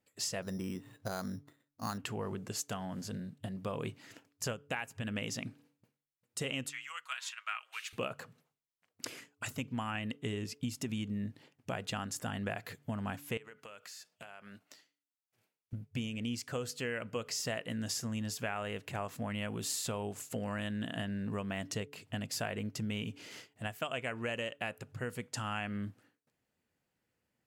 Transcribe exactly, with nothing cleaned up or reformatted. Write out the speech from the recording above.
seventies um, on tour with the Stones and, and Bowie. So that's been amazing. To answer your question about which book, I think mine is East of Eden by John Steinbeck, one of my favorite books. Um, being an East Coaster, a book set in the Salinas Valley of California was so foreign and romantic and exciting to me. And I felt like I read it at the perfect time